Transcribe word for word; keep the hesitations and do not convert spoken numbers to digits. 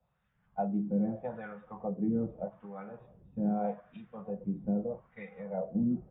A diferencia de los cocodrilos actuales, se ha hipotetizado que era un